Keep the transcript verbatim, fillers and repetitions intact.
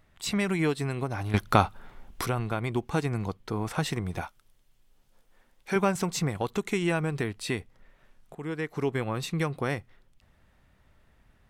치매로 이어지는 건 아닐까 불안감이 높아지는 것도 사실입니다. 혈관성 치매 어떻게 이해하면 될지 고려대 구로병원 신경과의